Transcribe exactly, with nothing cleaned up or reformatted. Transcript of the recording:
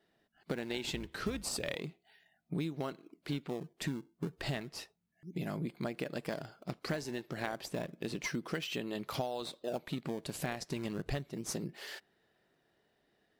But a nation could say, we want people to repent. You know, we might get like a, a president perhaps that is a true Christian and calls all people to fasting and repentance. And